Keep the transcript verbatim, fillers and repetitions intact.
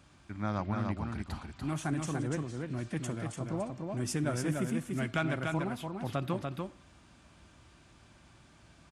Nada bueno, nada ni bueno concreto. concreto. No se han hecho no los deberes, deberes, no hay techo no de gasto aprobado, aprobado, no hay senda de déficit, no hay plan de reformas, por tanto, por tanto